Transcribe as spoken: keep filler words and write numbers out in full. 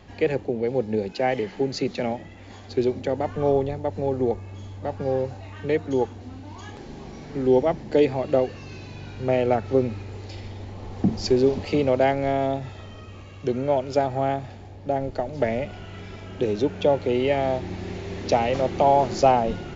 kết hợp cùng với một nửa chai để phun xịt cho nó. Sử dụng cho bắp ngô nhé, bắp ngô luộc, bắp ngô nếp luộc, lúa bắp cây họ đậu, mè lạc vừng. Sử dụng khi nó đang đứng ngọn ra hoa, đang cõng bé, để giúp cho cái trái nó to, dài.